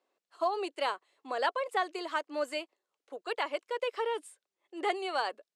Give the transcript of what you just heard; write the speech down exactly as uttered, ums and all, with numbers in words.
हो मित्रा, मला पण चालतील हातमोजे. फुकट आहेत का ते खरंच? धन्यवाद!